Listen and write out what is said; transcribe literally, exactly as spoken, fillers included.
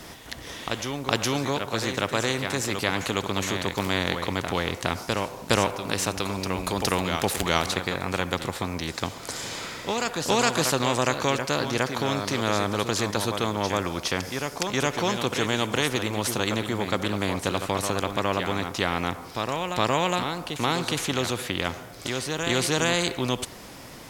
Aggiungo, Aggiungo così tra parentesi che anche l'ho conosciuto come, come poeta, però, però è stato un incontro un po' fugace che andrebbe approfondito. Ora questa, Ora questa nuova raccolta di racconti me, la, me lo presenta sotto una nuova luce. Il racconto, Il racconto più o meno breve dimostra inequivocabilmente la forza della parola bonettiana, parola, ma anche filosofia. Io oserei uno